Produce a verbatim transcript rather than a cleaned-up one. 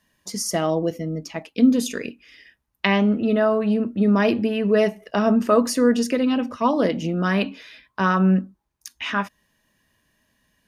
to sell within the tech industry. And, you know, you you might be with um, folks who are just getting out of college. You might um, have